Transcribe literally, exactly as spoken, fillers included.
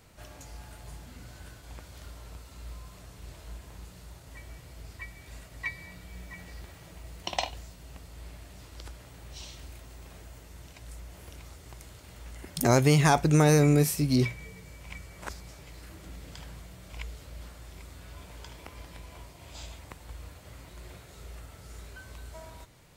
Ela vem rápido, mas eu não vou seguir.